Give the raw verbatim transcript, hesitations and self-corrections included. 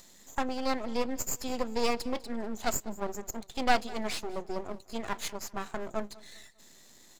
Familien- und Lebensstil gewählt mit einem festen Wohnsitz und Kinder, die in eine Schule gehen und die einen Abschluss machen und